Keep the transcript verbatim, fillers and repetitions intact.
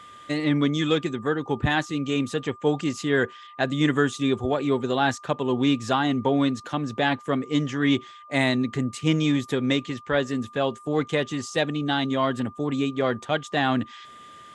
And when you look at the vertical passing game, such a focus here at the University of Hawaii over the last couple of weeks. Zion Bowens comes back from injury and continues to make his presence felt. Four catches, seventy-nine yards, and a forty-eight yard touchdown.